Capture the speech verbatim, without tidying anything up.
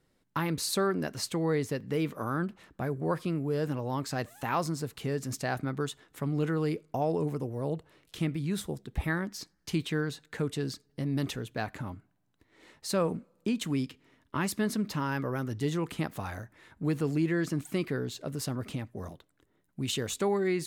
I am certain that the stories that they've earned by working with and alongside thousands of kids and staff members from literally all over the world can be useful to parents, teachers, coaches, and mentors back home. So each week, I spend some time around the digital campfire with the leaders and thinkers of the summer camp world. We share stories,